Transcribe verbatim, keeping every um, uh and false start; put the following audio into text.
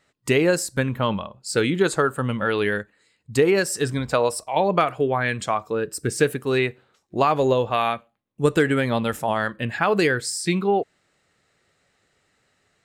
Deus Bencomo. So you just heard from him earlier. Deus is going to tell us all about Hawaiian chocolate, specifically Lavaloha, what they're doing on their farm, and how they are single